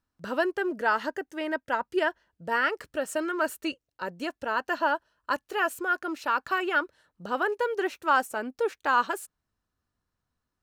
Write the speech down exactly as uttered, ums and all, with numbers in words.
भवन्तं ग्राहकत्वेन प्राप्य ब्याङ्क् प्रसन्नम् अस्ति। अद्य प्रातः अत्र अस्माकं शाखायां भवन्तं दृष्ट्वा सन्तुष्टाः स्तः।